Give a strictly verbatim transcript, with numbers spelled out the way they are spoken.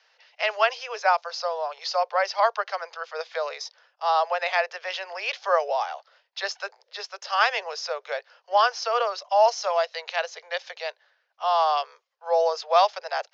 And when he was out for so long, you saw Bryce Harper coming through for the Phillies um, when they had a division lead for a while. Just the just the timing was so good. Juan Soto's also, I think, had a significant um, role as well for the Nats.